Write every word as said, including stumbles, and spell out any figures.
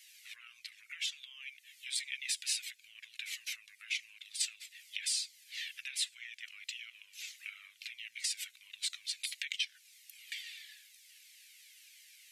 Around the regression line, using any specific model different from the regression model itself, yes. And that's where the idea of uh, linear mixed effect models comes into the picture.